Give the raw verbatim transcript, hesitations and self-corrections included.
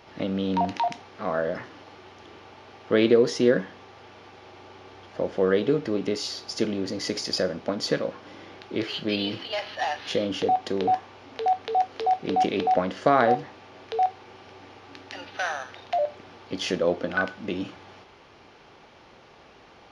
I mean our radios here. So for radio two, it is still using sixty-seven point zero. If we change it to eighty-eight point five, it should open up the